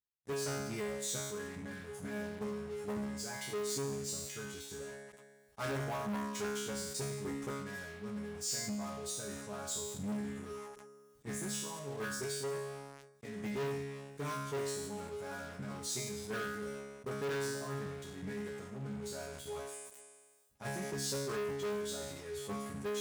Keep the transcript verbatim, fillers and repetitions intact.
This idea of separating men with men and women with women is actually seen in some churches today. I know Watermark Church doesn't typically put men and women in the same Bible study class or community group. Is this wrong or is this right? In the beginning, God placed the woman with Adam and that was seen as very good, but there is an argument to be made that the woman was Adam's wife. I think this separating genders idea is both conviction